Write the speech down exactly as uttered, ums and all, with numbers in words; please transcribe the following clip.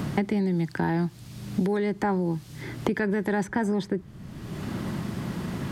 Это и намекаю. Более того, ты когда-то рассказывал, что